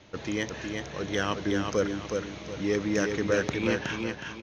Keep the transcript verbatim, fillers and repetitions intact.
होती है और यहाँ पे ऊपर ये भी आके बैठी हैं।